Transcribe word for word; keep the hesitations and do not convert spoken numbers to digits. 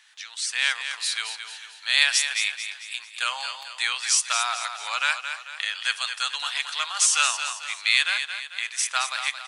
de um servo para o seu mestre, então Deus está agora é, levantando uma reclamação. Primeira, ele estava